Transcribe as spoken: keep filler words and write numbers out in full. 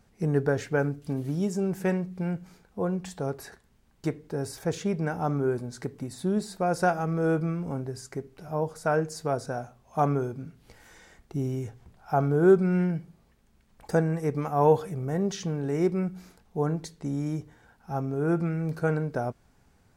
in überschwemmten Wiesen finden und dort gibt es verschiedene Amöben. Es gibt die Süßwasseramöben und es gibt auch Salzwasseramöben. Die Amöben können eben auch im Menschen leben und die Amöben können da